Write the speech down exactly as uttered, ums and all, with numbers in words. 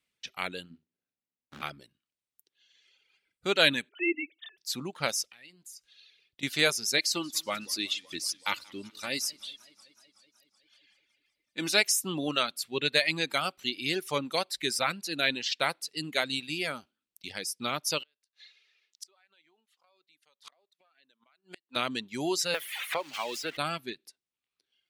allen. Amen. Hört eine Predigt zu Lukas eins, die Verse sechsundzwanzig bis achtunddreißig. Im sechsten Monat wurde der Engel Gabriel von Gott gesandt in eine Stadt in Galiläa, die heißt Nazareth, zu einer Jungfrau, die vertraut war einem Mann mit Namen Josef vom Hause David.